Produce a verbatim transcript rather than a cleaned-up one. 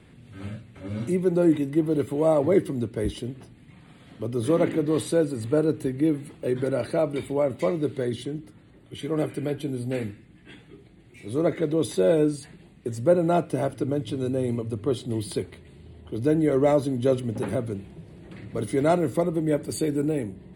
even though you could give it a refuah away from the patient, but the Zohar HaKadosh says it's better to give a beracha refuah in front of the patient, but you don't have to mention his name. The Zohar HaKadosh says it's better not to have to mention the name of the person who's sick, because then you're arousing judgment in heaven. But if you're not in front of him, you have to say the name.